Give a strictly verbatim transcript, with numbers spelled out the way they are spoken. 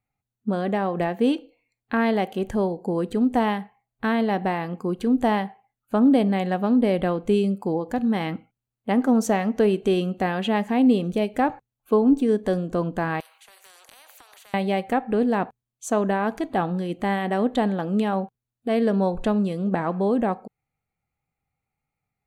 Mở đầu đã viết, ai là kẻ thù của chúng ta, ai là bạn của chúng ta. Vấn đề này là vấn đề đầu tiên của cách mạng. Đảng Cộng sản tùy tiện tạo ra khái niệm giai cấp vốn chưa từng tồn tại, ra giai cấp đối lập, sau đó kích động người ta đấu tranh lẫn nhau. Đây là một trong những bạo bối đoạt